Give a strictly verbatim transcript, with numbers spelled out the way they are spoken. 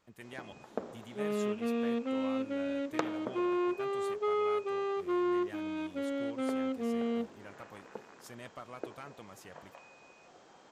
intendiamo di diverso rispetto al telelavoro, di cui tanto si è parlato eh, negli anni scorsi, anche se in realtà poi se ne è parlato tanto, ma si è applicato